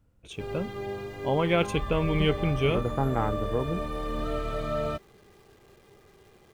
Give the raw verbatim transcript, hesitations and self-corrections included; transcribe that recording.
Gerçekten. Ama gerçekten bunu yapınca... Burada sen nerede Robin?